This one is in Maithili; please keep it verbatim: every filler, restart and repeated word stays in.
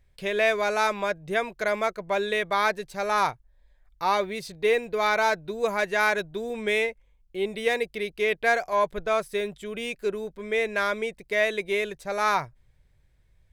खेलयवला मध्यम क्रमक बल्लेबाज छलाह आ विस्डेन द्वारा दू हजार दूमे इण्डियन क्रिकेटर ऑफ द सेञ्चुरीक रूपमे नामित कयल गेल छलाह।